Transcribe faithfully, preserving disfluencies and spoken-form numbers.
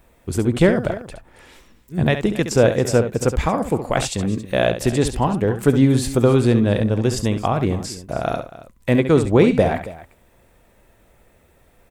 those that we care about? And I think it's a it's a it's a powerful question uh, to just ponder for those for those in the, in the listening audience, uh, and it goes way back